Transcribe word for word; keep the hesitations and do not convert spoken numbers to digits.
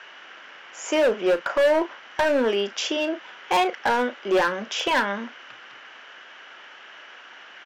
Sylvia called Ng Li Qin and Ng Liangqiang.